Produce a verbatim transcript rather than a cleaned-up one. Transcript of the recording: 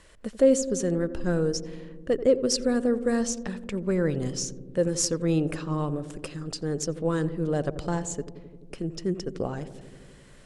The face was in repose, but it was rather rest after weariness than the serene calm of the countenance of one who led a placid, contented life.